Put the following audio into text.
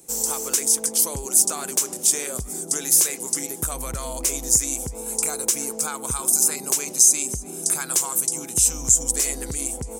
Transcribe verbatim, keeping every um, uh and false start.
Population control, it started with the jail. Really slavery that covered all A to Z. Gotta be a powerhouse, this ain't no agency. Kinda hard for you to choose who's the enemy.